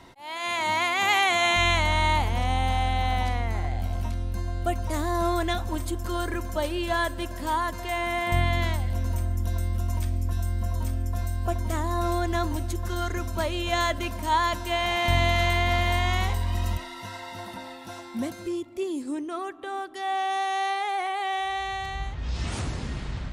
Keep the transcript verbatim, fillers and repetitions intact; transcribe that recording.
बताओ ना मुझको रुपया दिखा के, बताओ ना मुझको रुपया दिखा के, मैं पीती हूँ नोटों के।